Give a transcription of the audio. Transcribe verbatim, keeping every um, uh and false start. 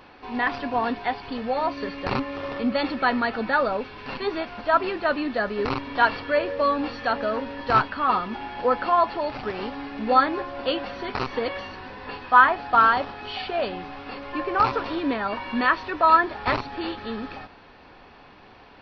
Master Bond's S P wall system, invented by Michael Bello, visit w w w dot spray foam stucco dot com or call toll-free one eight six six, five five, shave. You can also email masterbondspe inc